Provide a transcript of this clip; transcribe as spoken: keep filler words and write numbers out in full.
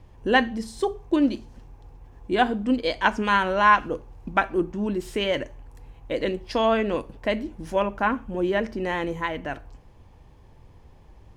laddi sukkundi yahdun e asman laaɓɗo baɗɗo duuli seeɗa eɗen coyno kadi volcan mo yaltinani haydara